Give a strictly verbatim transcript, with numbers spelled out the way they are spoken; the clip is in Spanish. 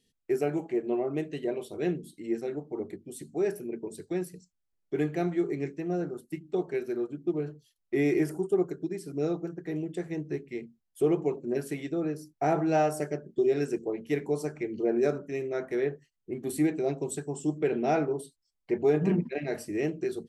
es algo que normalmente ya lo sabemos y es algo por lo que tú sí puedes tener consecuencias. Pero en cambio, en el tema de los TikTokers, de los YouTubers, eh, es justo lo que tú dices. Me he dado cuenta que hay mucha gente que solo por tener seguidores habla, saca tutoriales de cualquier cosa que en realidad no tienen nada que ver, inclusive te dan consejos súper malos que pueden terminar en accidentes o